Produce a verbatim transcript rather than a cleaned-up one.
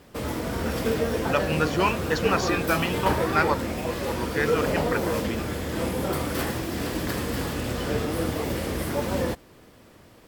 La fundación es un asentamiento náhuatl, por lo que es de origen precolombino.